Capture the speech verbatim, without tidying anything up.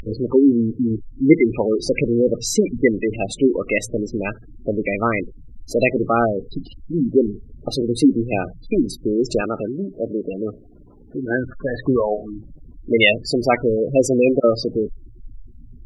Hvis man går ud i, i midtinforråd, så kan du netop se igennem det her støv og gas, der ligesom er, der ligger i vejen. Så der kan du bare kigge lige igennem, og så kan du se de her helt spæde stjerner, der lige er blevet andet. Det er meget frisk ud over. Men ja, som sagt, havde så nævnt også, at det